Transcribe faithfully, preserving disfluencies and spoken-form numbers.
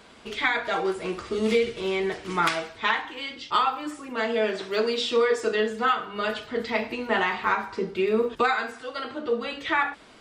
cap that was included in my package. Obviously my hair is really short, so there's not much protecting that I have to do, but I'm still gonna put the wig cap.